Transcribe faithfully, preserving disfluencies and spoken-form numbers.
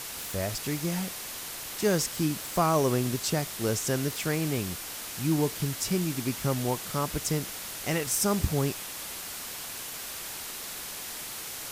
Faster yet? Just keep following the checklist and the training. You will continue to become more competent, and at some point,